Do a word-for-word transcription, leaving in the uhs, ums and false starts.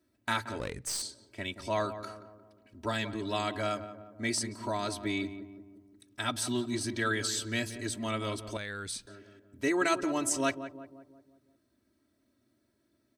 accolades. Kenny Clark, Brian Bulaga, Mason Crosby, absolutely Zadarius Smith is one of those players. They were not the ones selected.